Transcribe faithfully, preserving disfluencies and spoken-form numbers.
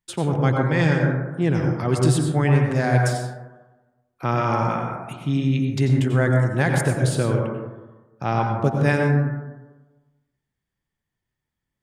one with Michael Mann, you know, I was disappointed that uh, he didn't direct the next episode. Um, but then